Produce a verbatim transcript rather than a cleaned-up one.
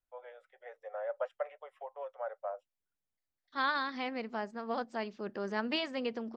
हो गई उसकी भेज देना, या बचपन की कोई फोटो हो तुम्हारे पास। हाँ है मेरे पास ना बहुत सारी फोटोज है, हम भेज देंगे तुमको।